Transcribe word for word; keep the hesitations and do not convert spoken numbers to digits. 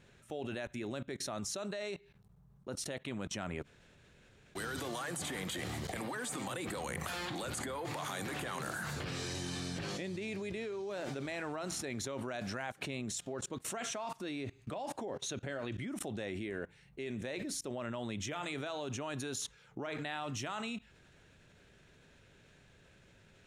folded at the Olympics on Sunday. Let's check in with Johnny. Where are the lines changing and where's the money going? Let's go behind the counter. Indeed we do. The man who runs things over at DraftKings Sportsbook, fresh off the golf course, apparently. Beautiful day here in Vegas. The one and only Johnny Avello joins us right now. Johnny,